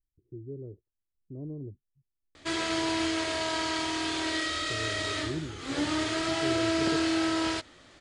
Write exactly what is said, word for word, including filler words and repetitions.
Sí, yo las... No, no, no.